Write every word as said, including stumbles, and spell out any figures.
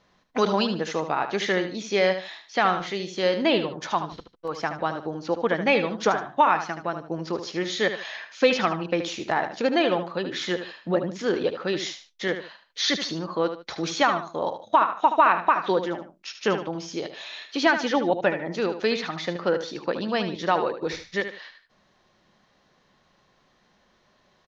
我同意你的说法，就是一些像是一些内容创作相关的工作，或者内容转化相关的工作，其实是非常容易被取代的。这个内容可以是文字，也可以是视频和图像和画画画画作这种这种东西。就像其实我本人就有非常深刻的体会，因为你知道我我是。